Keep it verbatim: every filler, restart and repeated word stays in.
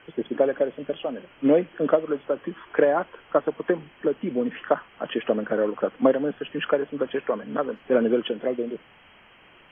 Este spitale care sunt persoanele. Noi, în cadrul legislativ creat, ca să putem plăti, bonifica acești oameni care au lucrat. Mai rămâne să știm și care sunt acești oameni. Nu avem de la nivel central de unde